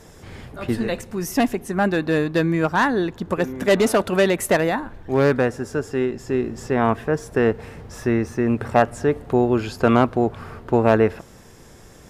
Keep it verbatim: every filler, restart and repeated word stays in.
Donc, c'est une exposition, effectivement, de, de, de murales qui pourrait très bien se retrouver à l'extérieur. Oui, bien, c'est ça. C'est, c'est, c'est, en fait, c'est, c'est une pratique pour, justement, pour, pour aller faire.